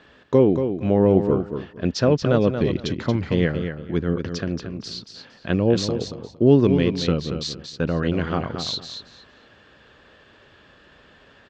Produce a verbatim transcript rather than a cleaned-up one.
Go, moreover, and tell Penelope to come here with her attendants, and also all the maidservants that are in her house.